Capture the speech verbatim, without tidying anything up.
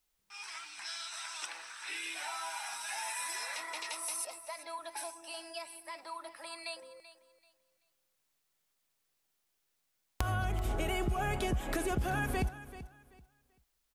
Yes, I do the cooking, yes, I do the cleaning. It ain't working, cause you're perfect.